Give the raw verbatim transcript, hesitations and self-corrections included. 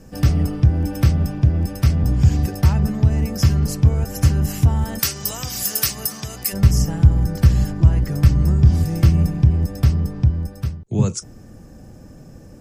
What's